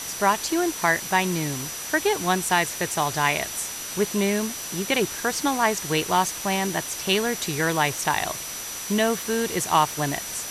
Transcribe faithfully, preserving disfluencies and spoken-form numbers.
It's brought to you in part by Noom. Forget one-size-fits-all diets. With Noom, you get a personalized weight loss plan that's tailored to your lifestyle. No food is off limits.